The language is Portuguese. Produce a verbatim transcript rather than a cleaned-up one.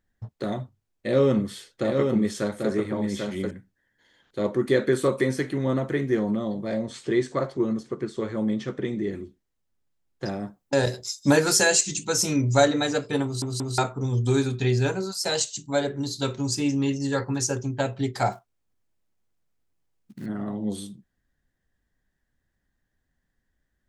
tá? É anos, tá? É Para anos, começar a tá? fazer Para realmente começar a fazer. dinheiro, tá? Porque a pessoa pensa que um ano aprendeu. Não, vai uns três, quatro anos para a pessoa realmente aprender ali, tá? É, mas você acha que, tipo assim, vale mais a pena você você estudar por uns dois ou três anos, ou você acha que, tipo, vale a pena estudar por uns seis meses e já começar a tentar aplicar? Não, uns